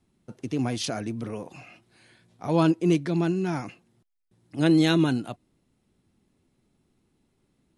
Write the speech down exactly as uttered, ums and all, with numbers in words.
at iti may sa libro. Awan inigaman na, nganyaman